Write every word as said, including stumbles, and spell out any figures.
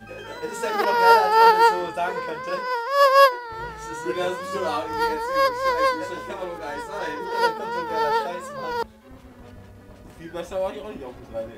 Es ist ja immer noch geil, als man das so sagen könnte. Das ist so ganz bestimmt auch jetzt Scheiße, das kann man doch gar nicht sein. Da kommt so ein geiler Scheiß, Mann. Viel besser war die auch nicht auf dem Reine.